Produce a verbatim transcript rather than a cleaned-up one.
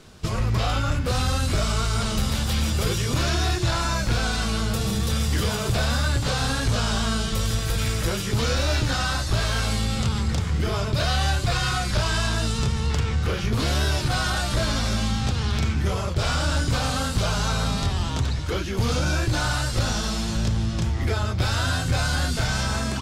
You would not